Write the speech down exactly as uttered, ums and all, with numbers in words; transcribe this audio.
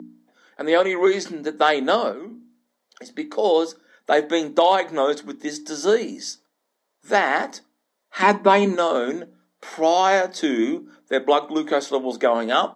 And the only reason that they know is because they've been diagnosed with this disease. That, had they known prior to their blood glucose levels going up,